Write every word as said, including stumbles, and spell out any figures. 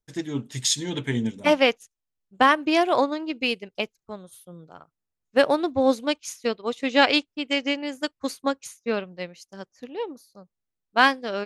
ediyordu, tiksiniyordu peynirden. Evet. Ben bir ara onun gibiydim et konusunda. Ve onu bozmak istiyordum. O çocuğa ilk yedirdiğinizde kusmak istiyorum demişti. Hatırlıyor musun? Ben de öyle